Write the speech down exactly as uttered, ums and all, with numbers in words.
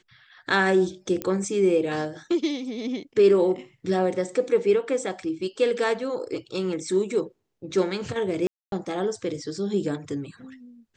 Ay, qué considerada. Pero la verdad es que prefiero que sacrifique el gallo e- en el suyo. Yo me encargaré de levantar a los perezosos gigantes mejor.